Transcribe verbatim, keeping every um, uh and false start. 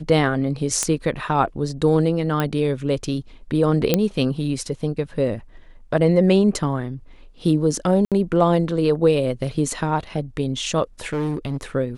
down in his secret heart was dawning an idea of Letty beyond anything he used to think of her, but in the meantime he was only blindly aware that his heart had been shot through and through.